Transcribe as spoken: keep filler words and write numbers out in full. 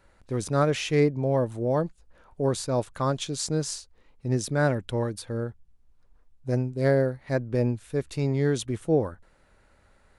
There was not a shade more of warmth or self-consciousness in his manner towards her than there had been fifteen years before.